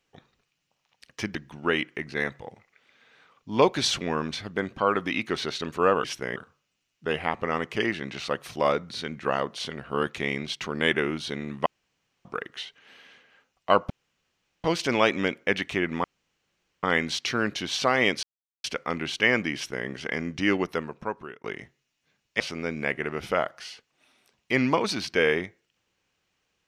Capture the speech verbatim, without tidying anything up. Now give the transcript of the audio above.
to the great example. Locust swarms have been part of the ecosystem forever. They happen on occasion, just like floods and droughts and hurricanes, tornadoes and outbreaks. Our post-Enlightenment educated minds turn to science to understand these things and deal with them appropriately, and the negative effects. In Moses' day,